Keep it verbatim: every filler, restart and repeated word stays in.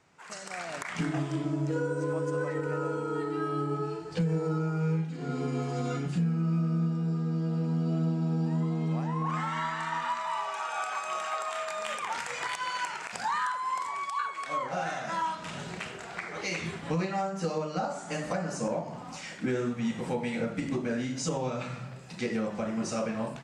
Sponsored by Moving on to our last and final song, we'll be performing a Pitbull medley. So uh, to get your body moves up and all.